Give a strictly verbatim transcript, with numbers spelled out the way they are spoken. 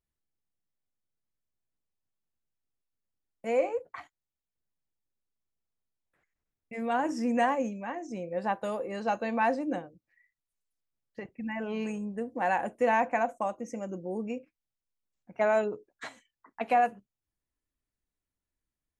Ei, imagina aí, imagina. Eu já tô, eu já tô imaginando. Gente, que não é lindo. Mara- Tirar aquela foto em cima do bug, aquela, aquela,